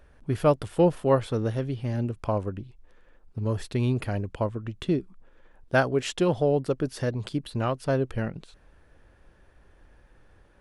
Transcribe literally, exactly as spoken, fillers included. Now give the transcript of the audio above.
We felt the full force of the heavy hand of poverty, the most stinging kind of poverty too, that which still holds up its head and keeps an outside appearance.